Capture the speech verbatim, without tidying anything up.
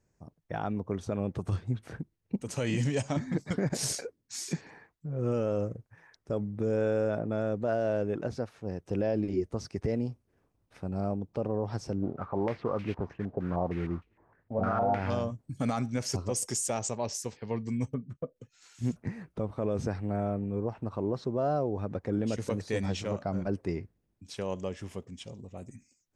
يا عم كل سنة وانت طيب. انت طيب يا عم. آه، طب آه، انا بقى للاسف طلع لي تاسك تاني، فانا مضطر اروح أسل... اخلصه قبل تسليمة النهارده دي. وانا عاوز ف... اه انا عندي نفس هخ- التاسك الساعة سبعة الصبح برضه النهارده. طب خلاص احنا نروح نخلصه بقى، وهبقى اكلمك تاني اشوفك تاني الصبح ان اشوفك شاء عملت ايه. ان شاء الله اشوفك ان شاء الله بعدين.